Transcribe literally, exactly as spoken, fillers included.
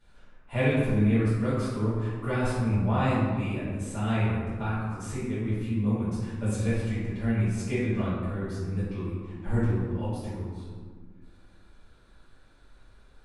Heading for the nearest drugstore, grasping wildly at the side and the back of the seat every few moments as the electric attorney skated round curves and literally hurdled obstacles.